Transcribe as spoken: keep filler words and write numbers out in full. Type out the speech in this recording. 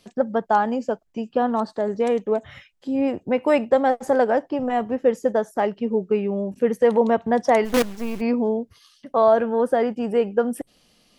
मतलब बता नहीं सकती क्या नॉस्टैल्जिया हिट हुआ है कि मेरे को एकदम ऐसा लगा कि मैं अभी फिर से दस साल की हो गई हूँ, फिर से वो मैं अपना चाइल्डहुड जी रही हूँ। और वो सारी चीजें एकदम से